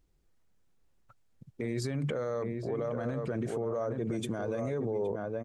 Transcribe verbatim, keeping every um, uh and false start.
Agent बोला मैंने twenty four hour के बीच में आ जाएंगे वो।